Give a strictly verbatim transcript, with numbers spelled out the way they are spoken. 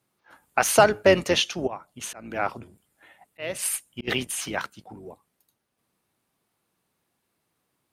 Azalpen testua izan behar du, ez iritzi artikulua.